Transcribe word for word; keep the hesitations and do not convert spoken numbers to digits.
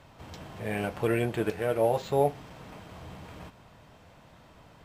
And I put it into the head also.